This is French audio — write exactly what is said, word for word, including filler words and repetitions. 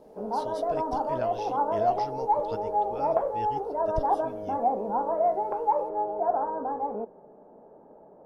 Son spectre élargi et largement contradictoire mérite d'être souligné.